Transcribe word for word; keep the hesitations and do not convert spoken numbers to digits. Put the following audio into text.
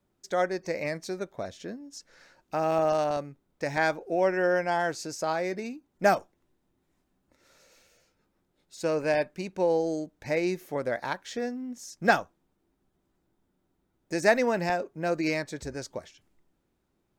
started to answer the questions. Um, to have order in our society? No. So that people pay for their actions? No. Does anyone have, know the answer to this question?